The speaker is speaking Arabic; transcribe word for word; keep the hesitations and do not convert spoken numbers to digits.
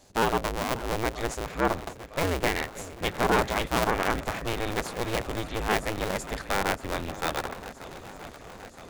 طالب وعضو مجلس الحرب إلي جانتس بتراجع فورا عن تحميل المسؤولية لجهازي الاستخبارات والمخابرات.